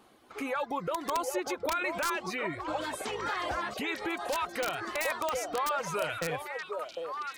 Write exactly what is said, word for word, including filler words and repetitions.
Que algodão doce de qualidade. Que pipoca é gostosa. É